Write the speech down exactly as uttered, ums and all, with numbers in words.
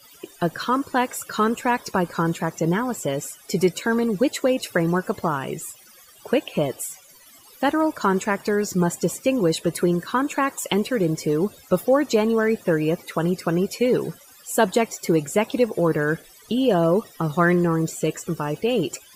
a complex contract-by-contract analysis to determine which wage framework applies. Quick hits. Federal contractors must distinguish between contracts entered into before January thirtieth, twenty twenty-two, subject to Executive Order E O one oh nine six five eight,